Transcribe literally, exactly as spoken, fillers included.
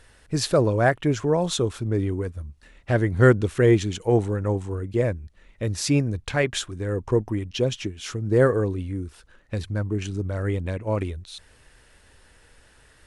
His fellow actors were also familiar with him, having heard the phrases over and over again, and seen the types with their appropriate gestures from their early youth as members of the marionette audience.